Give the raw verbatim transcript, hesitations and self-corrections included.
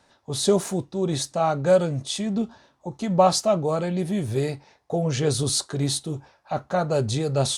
O seu futuro está garantido, o que basta agora é ele viver com Jesus Cristo a cada dia da